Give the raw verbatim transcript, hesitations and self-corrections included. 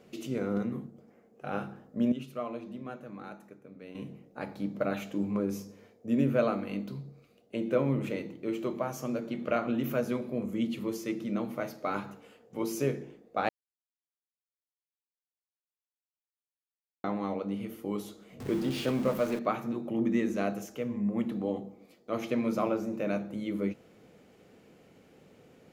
este ano, tá? Ministro aulas de matemática também aqui para as turmas de nivelamento. Então, gente, eu estou passando aqui para lhe fazer um convite, você que não faz parte, você pai, uma aula de reforço, eu te chamo para fazer parte do Clube de Exatas, que é muito bom. Nós temos aulas interativas,